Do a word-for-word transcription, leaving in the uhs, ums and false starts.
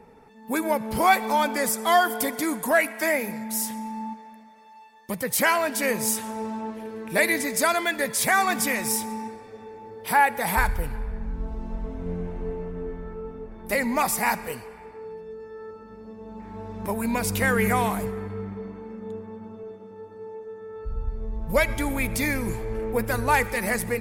We were put on this earth to do great things. But the challenges, ladies and gentlemen, the challenges had to happen. They must happen. But we must carry on. What do we do with a life that has been